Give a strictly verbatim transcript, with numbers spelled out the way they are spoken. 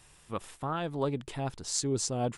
A five-legged calf to suicide